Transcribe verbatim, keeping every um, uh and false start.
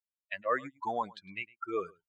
And are you going to make good